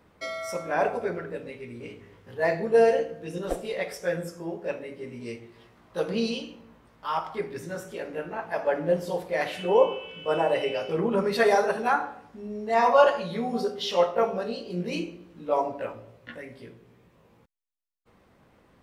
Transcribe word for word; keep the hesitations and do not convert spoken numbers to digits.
Supplier को payment करने के लिए, रेगुलर बिजनेस के एक्सपेंस को करने के लिए, तभी आपके बिजनेस के अंदर ना अबंडेंस ऑफ कैश फ्लो बना रहेगा। तो रूल हमेशा याद रखना, never use short term money in the long term. Thank you.